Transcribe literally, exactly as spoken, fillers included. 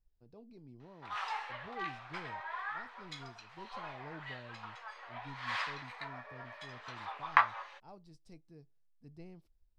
But don't get me wrong, the boy is good. My thing is, if they're trying to lowball you and give you thirty-three, thirty-four, thirty-five, I'll just take the, the damn